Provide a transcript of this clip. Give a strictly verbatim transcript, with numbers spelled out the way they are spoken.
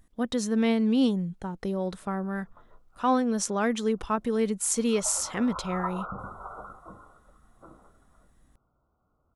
What does the man mean, thought the old farmer, calling this largely populated city a cemetery?